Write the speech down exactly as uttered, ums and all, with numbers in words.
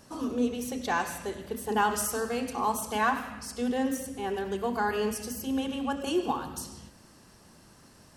Maybe suggest that you could send out a survey to all staff, students, and their legal guardians to see maybe what they want.